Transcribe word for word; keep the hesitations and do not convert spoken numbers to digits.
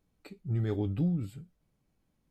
numéro douze